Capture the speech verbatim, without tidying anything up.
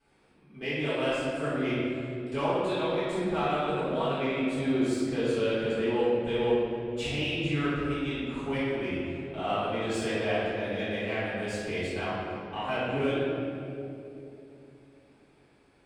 maybe a lesson for me. Don't uh, don't get too caught up in the one of eighty-twos because because they will they will change your opinion quickly. Uh, let me just say that, and, and they have in this case. Now, I'll have good